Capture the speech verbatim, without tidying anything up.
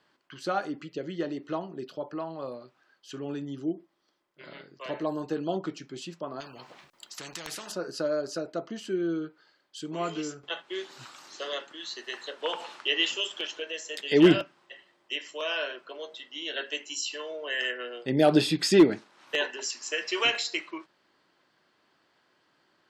tout ça. Et puis, tu as vu, il y a les plans, les trois plans euh, selon les niveaux. Euh, ouais. Trois plans d'entêtement que tu peux suivre pendant un mois. C'était intéressant, ça, ça, ça t'a plu ce, ce mois oui, de... ça m'a plu, ça m'a plu, c'était très bon. Il y a des choses que je connaissais déjà, et oui. Des fois, euh, comment tu dis, répétition et... Euh, et mère de succès, ouais. Mère de succès, tu vois que je t'écoute.